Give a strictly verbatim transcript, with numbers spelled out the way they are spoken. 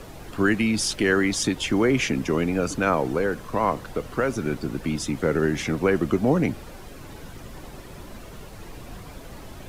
Pretty scary situation. Joining us now, Laird Crock, the president of the B C Federation of Labour. Good morning.